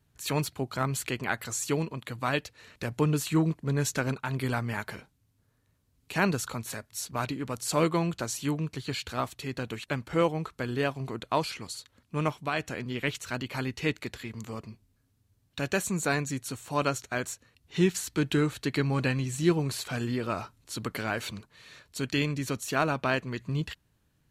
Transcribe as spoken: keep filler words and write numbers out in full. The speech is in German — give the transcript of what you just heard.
Aktionsprogramms gegen Aggression und Gewalt der Bundesjugendministerin Angela Merkel. Kern des Konzepts war die Überzeugung, dass jugendliche Straftäter durch Empörung, Belehrung und Ausschluss nur noch weiter in die Rechtsradikalität getrieben würden. Stattdessen seien sie zuvorderst als hilfsbedürftige Modernisierungsverlierer zu begreifen, zu denen die Sozialarbeiten mit niedrigen